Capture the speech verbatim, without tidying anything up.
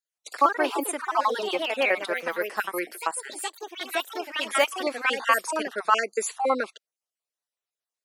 Comprehensive quality of care during the recovery process. Executive rehabs can provide this form of